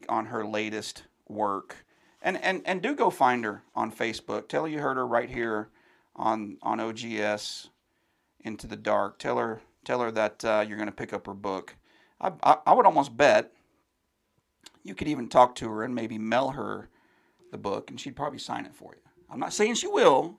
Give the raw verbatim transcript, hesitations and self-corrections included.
on her latest work. And, and, and do go find her on Facebook. Tell her you heard her right here on, on O G S Into the Dark. Tell her, tell her that uh, you're going to pick up her book. I, I, I would almost bet you could even talk to her and maybe mail her the book, and she'd probably sign it for you. I'm not saying she will,